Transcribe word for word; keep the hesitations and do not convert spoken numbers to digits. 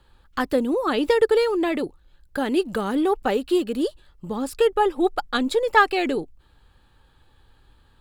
అతను ఐదడుగులే ఉన్నాడు, కానీ గాల్లో పైకి ఎగిరి బాస్కెట్బాల్ హూప్ అంచుని తాకాడు.